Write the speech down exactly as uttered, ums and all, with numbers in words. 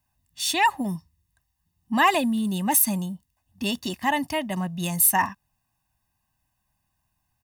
Shehu malami ne masani da yake karantar da mabiyansa.